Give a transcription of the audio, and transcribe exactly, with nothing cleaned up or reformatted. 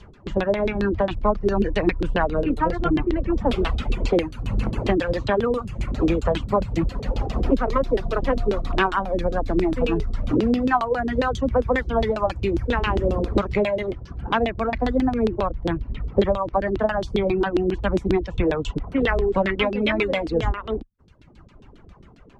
Para hay un transporte donde tengo que usarlo. ¿Y sabes dónde tiene que usarlo? Sí, centro de salud y de transporte. ¿Y farmacias, por ejemplo? Ah, ah es verdad también. Sí. No, bueno, yo súper por eso lo llevo aquí. Claro. Porque, a ver, por la calle no me importa, pero para entrar así en algún establecimiento sí la uso. Sí la uso. Por el día mío y de ellos.